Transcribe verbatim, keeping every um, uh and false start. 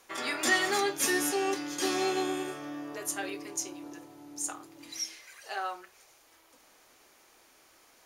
That's how you continue the song. Um,